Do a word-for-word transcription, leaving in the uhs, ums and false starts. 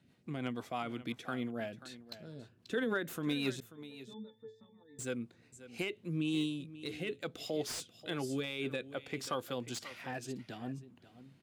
My number five would be Turning Red. Oh, yeah. Turning Red for me is for me is and hit me, it hit a pulse in a way that a Pixar film just hasn't done.